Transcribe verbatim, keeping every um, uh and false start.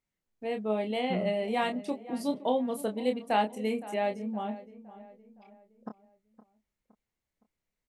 Ve böyle, Hı. eee, yani çok uzun olmasa bile bir tatile ihtiyacım var.